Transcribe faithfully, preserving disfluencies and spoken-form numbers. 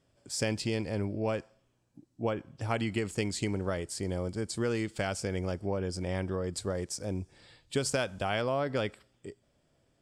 sentient and what what how do you give things human rights? You know, it's, it's really fascinating. Like, what is an android's rights? And just that dialogue, like,